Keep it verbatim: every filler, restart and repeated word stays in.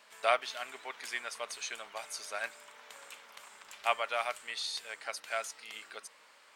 Da habe ich ein Angebot gesehen, das war zu schön, um wahr zu sein. Aber da hat mich äh, Kaspersky Gott